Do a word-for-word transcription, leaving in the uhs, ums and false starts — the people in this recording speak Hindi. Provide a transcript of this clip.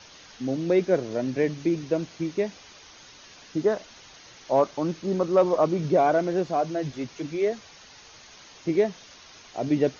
मुंबई का रन रेट भी एकदम ठीक है, ठीक है, और उनकी मतलब अभी ग्यारह में से सात मैच जीत चुकी है, ठीक है। अभी जब